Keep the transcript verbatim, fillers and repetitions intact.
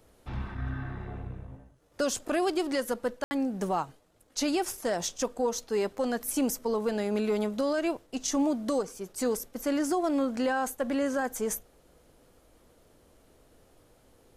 Тож приводів для запитань два. Чи є все, що коштує понад сім з половиною мільйонів доларів, і чому досі цю спеціалізовану для стабілізації